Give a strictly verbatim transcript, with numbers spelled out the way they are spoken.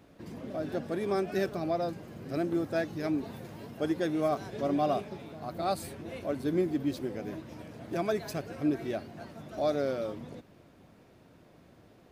जब परी मानते हैं तो हमारा धर्म भी होता है कि हम परी का विवाह वरमाला आकाश और ज़मीन के बीच में करें। ये हमारी इच्छा हमने किया और